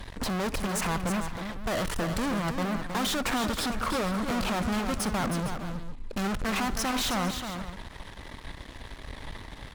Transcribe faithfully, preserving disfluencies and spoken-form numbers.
to make things happen, but if they do happen, I shall try to keep cool and have my wits about me. And perhaps I shall.